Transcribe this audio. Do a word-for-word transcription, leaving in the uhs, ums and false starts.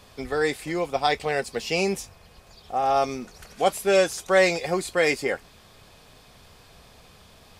Very few of the high clearance machines. Um, what's the spraying, who sprays here?